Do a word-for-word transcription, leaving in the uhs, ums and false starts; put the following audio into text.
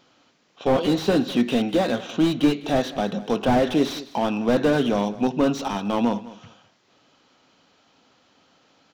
For instance, you can get a free gait test by the podiatrist on whether your movements are normal.